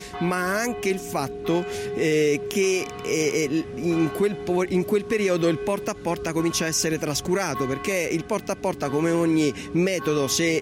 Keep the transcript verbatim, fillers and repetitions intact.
ma anche il fatto eh, che eh, in, quel, in quel periodo il porta a porta comincia a essere trascurato, perché il porta a porta, come ogni metodo, se